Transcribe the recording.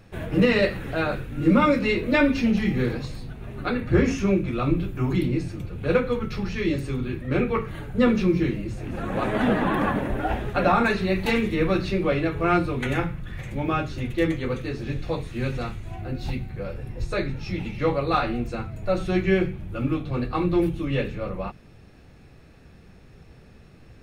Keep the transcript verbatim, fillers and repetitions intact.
근데 미망의 냠춘주여 아니 별송기 남도 독이 있어도 메르컵 출시에 있어도 면고 냠춘주에 있어. 아 나나시 게임 개발 친구가 있냐 고난 속이냐 뭐마치 게임 개발 때서 토스여자 안치 싸기 주디 요가 라인자 다 소주 남루톤의 암동 주에 줘봐